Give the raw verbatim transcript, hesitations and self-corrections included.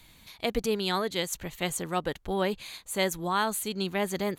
Epidemiologist Professor Robert Boy says while Sydney residents